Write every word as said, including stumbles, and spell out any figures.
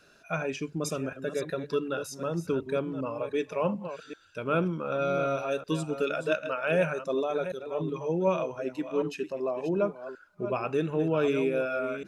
هيشوف مثلا محتاجة كام طن اسمنت وكام عربية رمل. تمام. آه هتظبط الاداء معاه، هيطلع لك الرمل هو او هيجيب ونش يطلعه لك، وبعدين هو ي...